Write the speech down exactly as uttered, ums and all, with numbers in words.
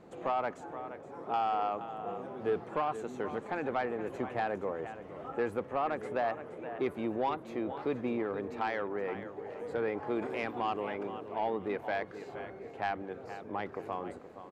Products, uh, the processors are kind of divided into two categories. There's the products that, if you want to, could be your entire rig. So they include amp modeling, all of the effects, cabinets, microphones.